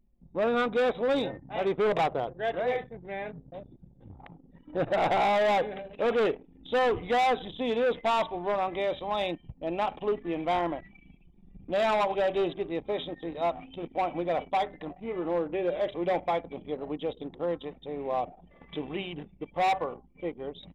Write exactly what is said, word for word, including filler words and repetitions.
Running on gasoline. How do you feel about that? Congratulations, man. All right. Okay. So, you guys, you see, it is possible to run on gasoline and not pollute the environment. Now, what we got to do is get the efficiency up to the point we got to fight the computer in order to do that. Actually, we don't fight the computer. We just encourage it to uh, to read the proper figures